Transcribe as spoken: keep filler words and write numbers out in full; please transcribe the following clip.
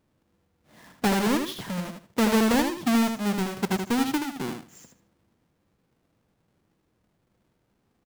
By lunchtime, there were no queues leading to the station gates.